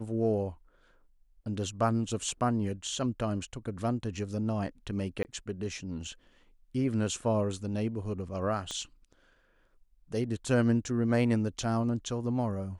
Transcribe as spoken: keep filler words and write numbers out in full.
of war, and as bands of Spaniards sometimes took advantage of the night to make expeditions, even as far as the neighbourhood of Arras. They determined to remain in the town until the morrow.